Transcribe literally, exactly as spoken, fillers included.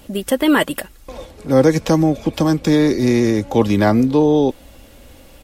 dicha temática. La verdad que estamos justamente eh, coordinando